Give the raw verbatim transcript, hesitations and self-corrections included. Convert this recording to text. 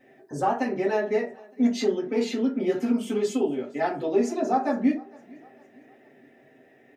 Zaten genelde üç yıllık, beş yıllık bir yatırım süresi oluyor. Yani dolayısıyla zaten büyük